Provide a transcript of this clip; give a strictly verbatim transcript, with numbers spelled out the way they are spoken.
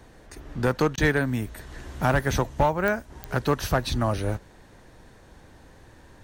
De tots era amic; ara que sóc pobre, a tots faig nosa.